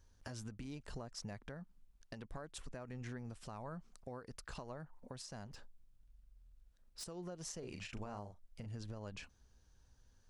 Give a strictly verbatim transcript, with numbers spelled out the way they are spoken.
As the bee collects nectar and departs without injuring the flower or its color or scent, so let a sage dwell in his village.